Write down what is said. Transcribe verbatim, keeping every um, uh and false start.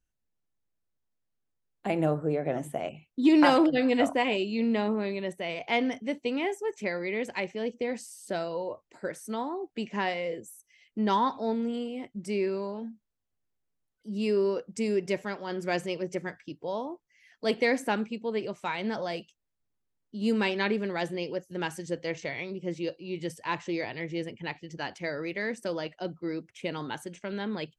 I know who you're going to say. You know who I'm going to say. You know who I'm going to say. And the thing is with tarot readers, I feel like they're so personal because not only do you do different ones resonate with different people, like there are some people that you'll find that like you might not even resonate with the message that they're sharing because you you just actually your energy isn't connected to that tarot reader. So like a group channel message from them, like